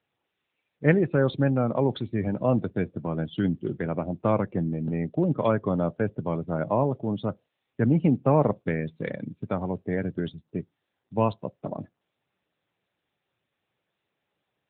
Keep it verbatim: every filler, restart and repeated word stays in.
Elisa, jos mennään aluksi siihen Ante-festivaalin syntyyn vielä vähän tarkemmin, niin kuinka aikoinaan festivaali sai alkunsa ja mihin tarpeeseen sitä haluttiin erityisesti vastattavan?